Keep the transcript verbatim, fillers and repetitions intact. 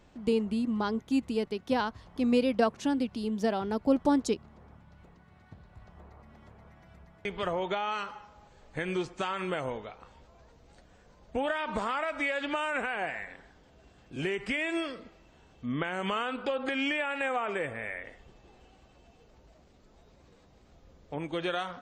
देण दी मंग कीती ते कहा कि मेरे डॉक्टरां दी टीम जरा उन्हां कोल पहुंचे। पर होगा, हिंदुस्तान में होगा, पूरा भारत यजमान है, लेकिन मेहमान तो दिल्ली आने वाले हैं। उनको जरा